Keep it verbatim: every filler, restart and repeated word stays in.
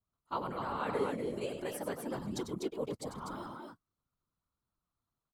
அவனோட ஆடு பிரசவத்துல அஞ்சு குட்டி போட்டுச்சா.